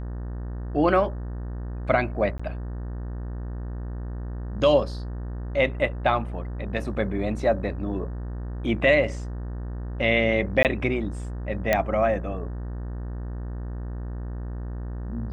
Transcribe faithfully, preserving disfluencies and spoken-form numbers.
Uno, Frank Cuesta. Dos, Ed Stanford, es de supervivencia desnudo. Y tres, eh, Bear Grylls, es de A Prueba de Todo.